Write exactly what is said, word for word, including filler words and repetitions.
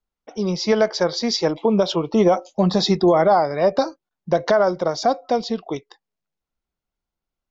Inicia l'exercici al punt de sortida, on se situarà a dreta, de cara al traçat del circuit.